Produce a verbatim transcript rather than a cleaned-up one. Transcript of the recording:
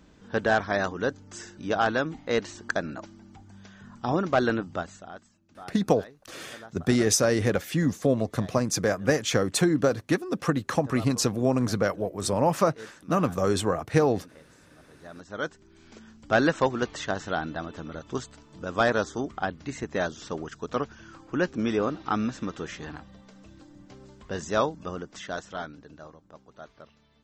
ህዳር ሃያ ሁለት የዓለም ኤድስ ቀን ነው። አሁን ባለንበት ሰዓት People. The B S A had a few formal complaints about that show too, but given the pretty comprehensive warnings about what was on offer, none of those were upheld. ባለፈው ሁለት ሺህ አስራ አንድ ዓመተ ምህረት ውስጥ በቫይረሱ አዲስ የተያዙ ሰዎች ቁጥር ሁለት ሚሊዮን አምስት መቶ ሺህ ነው። በዚያው በ ሁለት ሺህ አስራ አንድ እንደ አውሮፓ አቆጣጠር